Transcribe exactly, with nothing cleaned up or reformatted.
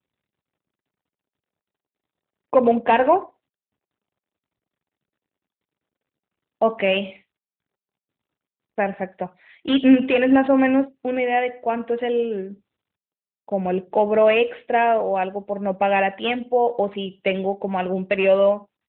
¿Como un cargo? Ok, perfecto. ¿Y mm, tienes más o menos una idea de cuánto es el, como el cobro extra o algo por no pagar a tiempo o si tengo como algún periodo